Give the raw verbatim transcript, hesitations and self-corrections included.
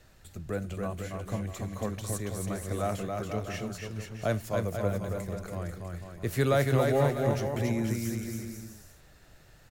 The Brendan option coming to you courtesy of a Michael production. I'm Father Brendan Kilcoyne. If you like our work, would you please